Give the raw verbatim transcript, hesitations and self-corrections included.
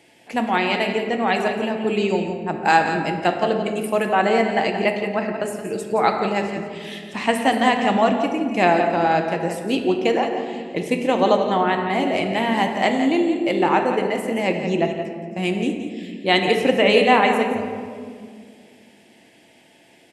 أكلة معيّنة جدًا وعايزة آكلها كل يوم، هابقى م أنت طالب منّي فارض عليَّ إن أنا آجي لك يوم واحد بس في الأسبوع آكلها فيه، فحاسة إنها كmarketing ك ك كتسويق وكده، الفكرة غلط نوعًا ما، لإنها هتقلل ال عدد الناس اللي هتيجي لك، فاهمني؟ يعني افرض عيلة عايزة ت